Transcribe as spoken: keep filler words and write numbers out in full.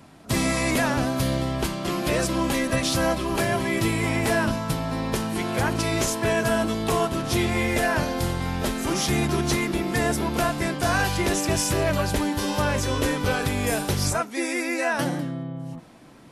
E mesmo me deixando eu iria ficar te esperando todo dia, fugindo de mim mesmo pra tentar te esquecer, mas muito mais eu lembraria, sabia?